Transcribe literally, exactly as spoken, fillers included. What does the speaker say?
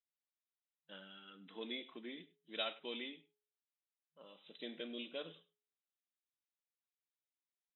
धोनी खुद ही, विराट कोहली, सचिन तेंदुलकर,